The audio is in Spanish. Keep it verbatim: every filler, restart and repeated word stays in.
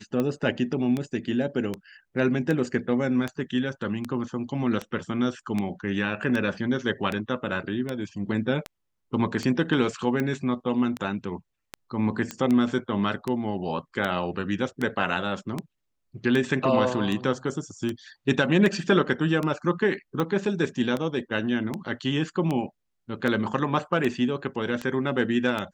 todos aquí tomamos tequila, pero realmente los que toman más tequilas también como son como las personas como que ya generaciones de cuarenta para arriba, de cincuenta, como que siento que los jóvenes no toman tanto, como que son más de tomar como vodka o bebidas preparadas, ¿no? Que le dicen como Oh, azulitos, cosas así. Y también existe lo que tú llamas, creo que, creo que es el destilado de caña, ¿no? Aquí es como lo que a lo mejor lo más parecido que podría ser una bebida